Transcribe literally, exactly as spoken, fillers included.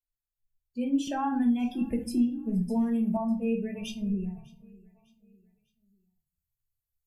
Dinshaw Maneki Petit was born in Bombay, British India.